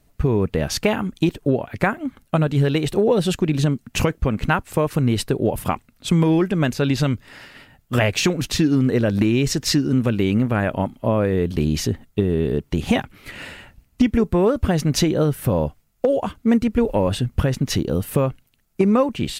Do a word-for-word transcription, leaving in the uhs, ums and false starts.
på deres skærm et ord ad gangen, og når de havde læst ordet, så skulle de ligesom trykke på en knap for at få næste ord frem. Så målte man så ligesom reaktionstiden eller læsetiden, hvor længe var jeg om at øh, læse øh, det her. De blev både præsenteret for ord, men de blev også præsenteret for emojis.